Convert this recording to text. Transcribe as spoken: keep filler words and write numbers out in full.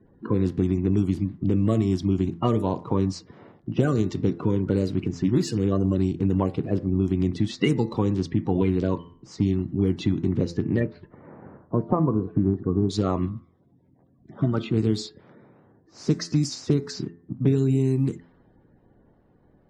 Coin is bleeding. The movies, the money is moving out of altcoins, generally into Bitcoin. But as we can see recently, all the money in the market has been moving into stable coins as people wait it out, seeing where to invest it next. I was talking about this a few days ago. There's um, how much here? There's sixty-six billion